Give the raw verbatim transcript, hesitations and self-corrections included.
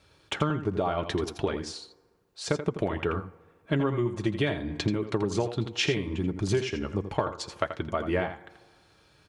Turn the dial to its place, set the pointer, and remove it again to note the resultant change in the position of the parts affected by the act.